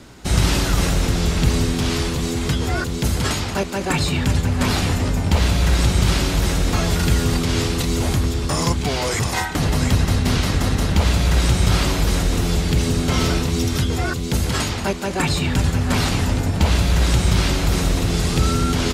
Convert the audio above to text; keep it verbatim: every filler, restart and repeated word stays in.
I, I got you. I got you. Oh boy. I, I got you. I got you.